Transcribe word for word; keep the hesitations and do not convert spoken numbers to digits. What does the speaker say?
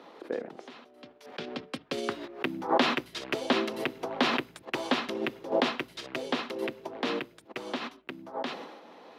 experience.